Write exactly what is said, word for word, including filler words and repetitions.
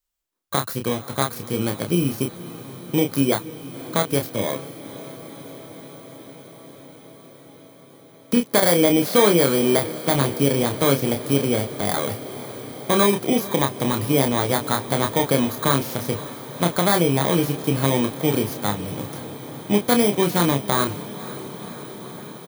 kaksituhattakaksikymmentäviisi Nokia Katja Storm. Tyttärelleni Sawyerille, tämän kirjan toiselle kirjoittajalle, on ollut uskomattoman hienoa jakaa tämä kokemus kanssasi, vaikka välillä olisitkin halunnut kuristaa minut. Mutta niin kuin sanotaan,